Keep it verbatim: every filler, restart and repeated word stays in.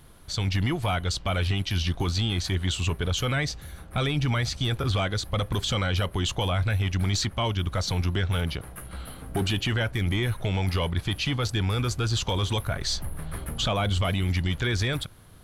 São de mil vagas para agentes de cozinha e serviços operacionais, além de mais quinhentas vagas para profissionais de apoio escolar na rede municipal de educação de Uberlândia. O objetivo é atender com mão de obra efetiva as demandas das escolas locais. Os salários variam de mil e trezentos